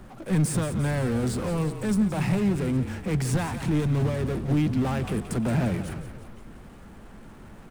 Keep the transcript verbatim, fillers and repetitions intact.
in certain areas, or isn't behaving exactly in the way that we'd like it to behave.